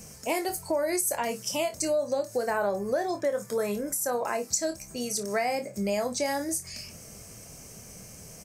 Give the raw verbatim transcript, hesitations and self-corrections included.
And of course, I can't do a look without a little bit of bling, so I took these red nail gems